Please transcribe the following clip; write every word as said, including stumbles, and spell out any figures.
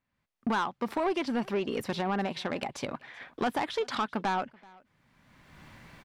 well, before we get to the three Ds, which I want to make sure we get to, let's actually talk about